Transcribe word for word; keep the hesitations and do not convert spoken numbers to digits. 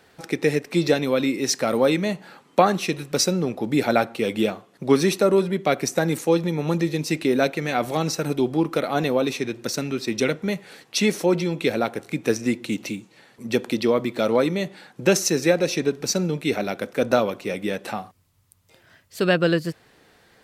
के तहत की जाने वाली इस कार्रवाई में पांच शिद्दत पसंदों को भी हलाक किया गया। गुज़िश्ता रोज भी पाकिस्तानी फौज ने मोहम्मद एजेंसी के इलाके में अफगान सरहद अबूर कर आने वाले शिद्दत पसंदों से झड़प में छह फौजियों की हलाकत की तस्दीक की थी, जबकि जवाबी कार्रवाई में दस से ज्यादा शिद्दत पसंदों की हलाकत का दावा किया गया था।